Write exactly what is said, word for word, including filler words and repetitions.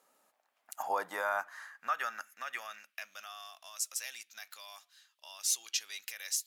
hogy nagyon, nagyon ebben a, az, az elitnek a, a szócsövén keresztül